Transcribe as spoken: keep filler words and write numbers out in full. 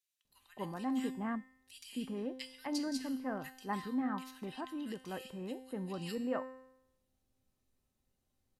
của món ăn Việt Nam. Vì thế, anh luôn trăn trở làm thế nào để phát huy được lợi thế về nguồn nguyên liệu.